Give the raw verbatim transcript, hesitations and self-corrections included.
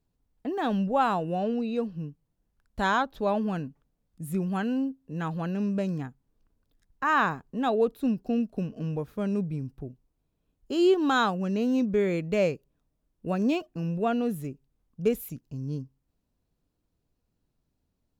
ɛna mboa a wɔn yɛ hu taatoa hɔn dzi hɔn na hɔn mba nya a na wotum kunkum mbɔfra no bi mpo. Iyi maa hɔn enyi bere dɛ wɔnye mboa no dze besi enyi.